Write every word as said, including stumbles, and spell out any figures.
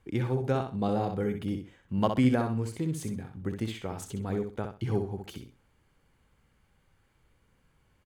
ꯏꯍꯧꯗ ꯃꯂꯕꯥꯔꯒꯤ ꯃꯞꯄꯤꯂꯥ ꯃꯨꯁꯂꯤꯝꯁꯤꯡꯅ ꯕ꯭ꯔꯤꯇꯤꯁ ꯔꯥꯖꯀꯤ ꯃꯥꯌꯣꯛꯇ ꯏꯍꯧ ꯍꯧꯈꯤ꯫